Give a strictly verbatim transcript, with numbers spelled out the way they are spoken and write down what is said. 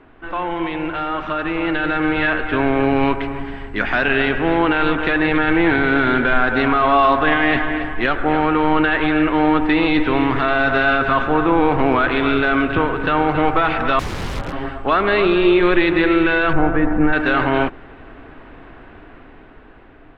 قوم آخرين لم يأتوك يحرفون الكلم من بعد مواضعه يقولون إن أوتيتم هذا فخذوه وإن لم تؤتوه فاحذروا ومن يرد الله فتنته